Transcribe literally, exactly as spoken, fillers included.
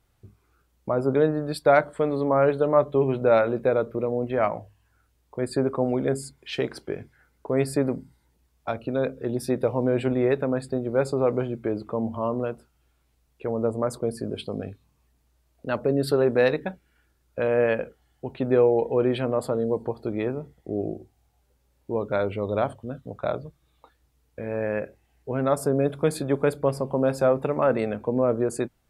Mas o grande destaque foi um dos maiores dramaturgos da literatura mundial, conhecido como William Shakespeare. Conhecido, aqui ele cita Romeu e Julieta, mas tem diversas obras de peso, como Hamlet, que é uma das mais conhecidas também. Na Península Ibérica, é, o que deu origem à nossa língua portuguesa, o lugar geográfico, né, no caso, é, o Renascimento coincidiu com a expansão comercial ultramarina, como eu havia citado.